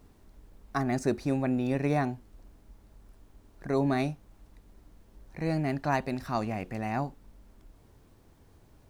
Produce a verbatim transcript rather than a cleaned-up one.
อ่านหนังสือพิมพ์วันนี้เรื่องรู้ไหมเรื่องนั้นกลายเป็นข่าวใหญ่ไปแล้ว